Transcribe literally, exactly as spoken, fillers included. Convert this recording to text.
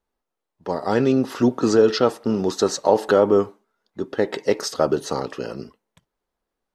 Bei einigen Fluggesellschaften muss das Aufgabegepäck extra bezahlt werden.